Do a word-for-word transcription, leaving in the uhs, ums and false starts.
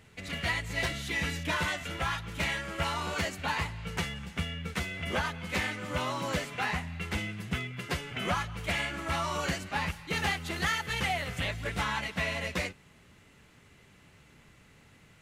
Get your dancing shoes, 'cause rock and roll is back. Rock and roll is back. Rock and roll is back. You bet your life it is. Everybody better get